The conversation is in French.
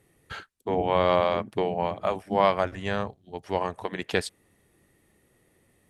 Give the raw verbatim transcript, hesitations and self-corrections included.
pour, euh, pour avoir un lien ou avoir une communication